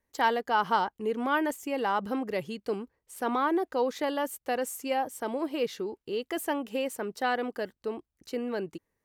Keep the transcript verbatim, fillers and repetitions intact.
चालकाः निर्माणस्य लाभं ग्रहीतुं समानकौशलस्तरस्य समूहेषु एकसङ्घे सञ्चारं कर्तुं चिन्वन्ति।